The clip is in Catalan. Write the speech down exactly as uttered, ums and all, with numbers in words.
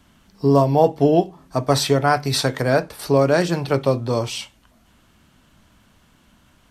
L'amor pur, apassionat i secret floreix entre tots dos.